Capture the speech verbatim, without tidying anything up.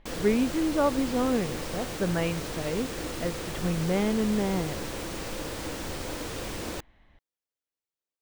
Reasons of his own, that's the mainstay, as between man and man.